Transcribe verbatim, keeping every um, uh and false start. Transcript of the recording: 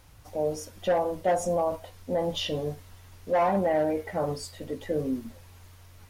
Gospels, John does not mention why Mary comes to the tomb.